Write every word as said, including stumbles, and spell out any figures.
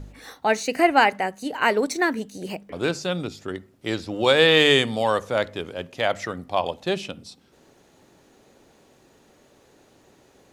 और शिखर वार्ता की आलोचना भी की है। This industry is way more effective at capturing politicians